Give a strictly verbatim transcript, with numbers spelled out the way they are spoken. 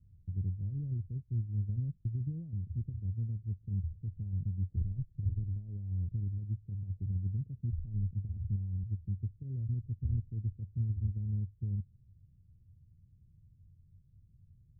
rodzaju, ale też jest związane z żywiołami. Nie tak dawno także przeszła wichura, która zerwała prawie dwadzieścia dachów na budynkach mieszkalnych, dach na brzeskim kościele. My też mamy swoje doświadczenia związane z